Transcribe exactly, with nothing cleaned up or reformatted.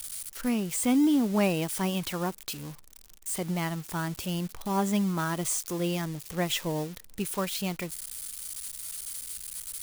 "Pray send me away if I interrupt you," said Madame Fontaine, pausing modestly on the threshold before she entered.